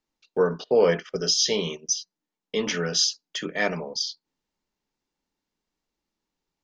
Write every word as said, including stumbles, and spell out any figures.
were employed for the scenes injurious to animals.